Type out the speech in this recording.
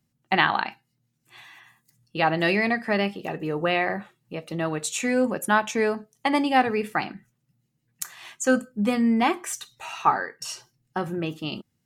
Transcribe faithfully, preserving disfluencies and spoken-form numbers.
an ally. You got to know your inner critic. You got to be aware. You have to know what's true, what's not true, and then you got to reframe. So the next part of making